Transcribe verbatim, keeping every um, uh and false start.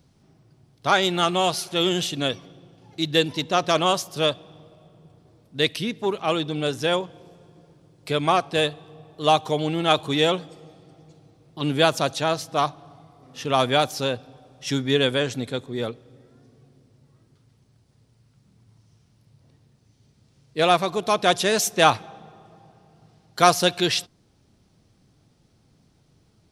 taina noastră înșine, identitatea noastră de chipuri al lui Dumnezeu, chemate la comuniunea cu El în viața aceasta și la viață și iubire veșnică cu El. El a făcut toate acestea ca să câștige